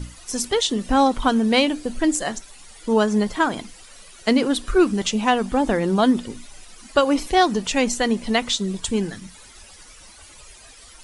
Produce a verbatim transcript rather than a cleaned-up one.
Suspicion fell upon the maid of the princess, who was an Italian, and it was proved that she had a brother in London, but we failed to trace any connection between them.